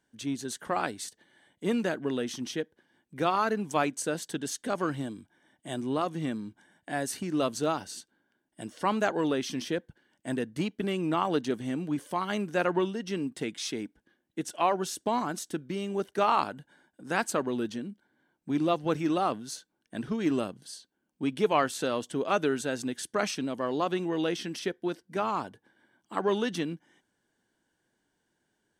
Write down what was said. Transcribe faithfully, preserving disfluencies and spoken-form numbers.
Jesus Christ. In that relationship, God invites us to discover Him and love Him as He loves us. And from that relationship and a deepening knowledge of Him, we find that a religion takes shape. It's our response to being with God. That's our religion. We love what He loves and who He loves. We give ourselves to others as an expression of our loving relationship with God. Our religion